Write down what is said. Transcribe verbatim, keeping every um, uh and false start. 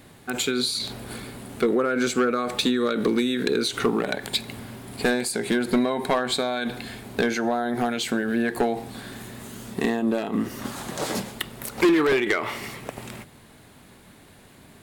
matches, but what I just read off to you I believe is correct. Okay, so here's the Mopar side, there's your wiring harness from your vehicle, and um, then you're ready to go.